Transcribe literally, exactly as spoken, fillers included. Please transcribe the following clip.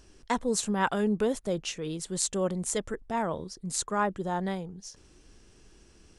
Apples from our own birthday trees were stored in separate barrels, inscribed with our names.